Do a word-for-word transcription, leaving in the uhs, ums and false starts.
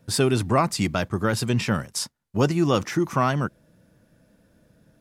This episode is brought to you by Progressive Insurance. Whether you love true crime or...